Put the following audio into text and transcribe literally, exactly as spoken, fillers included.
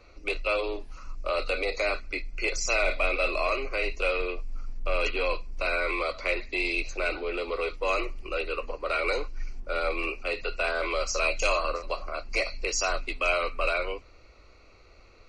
biệt tàu tại miền ca bị phía xa bàn là lón hay tàu dọc tam panty khăn mùi lên một đôi pon nơi được bỏ barang nắng hay tàu tam sài cho bỏ kẹt tê xa thì ba barang